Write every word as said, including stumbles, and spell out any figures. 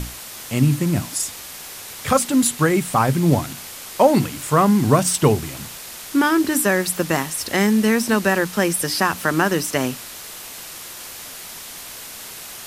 anything else. Custom Spray five in one, only from Rust-Oleum. Mom deserves the best, and there's no better place to shop for Mother's Day